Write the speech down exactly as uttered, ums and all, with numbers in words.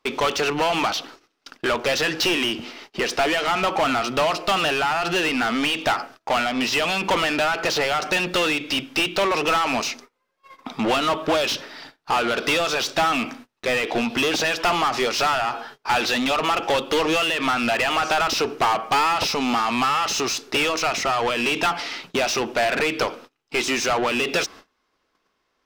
y coches bombas, lo que es el Chile, y está viajando con las dos toneladas de dinamita, con la misión encomendada que se gasten todititito los gramos. Bueno pues, advertidos están que de cumplirse esta mafiosada, al señor Marco Turbio le mandaría matar a su papá, a su mamá, a sus tíos, a su abuelita y a su perrito. Y si su abuelita